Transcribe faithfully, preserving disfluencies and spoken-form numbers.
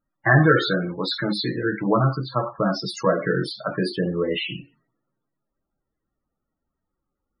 Anderson was considered one of the top-class strikers of his generation.